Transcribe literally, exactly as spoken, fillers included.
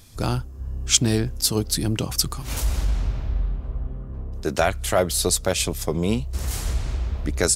gar schnell zurück zu ihrem Dorf zu kommen. The Dark Tribe is so special for me because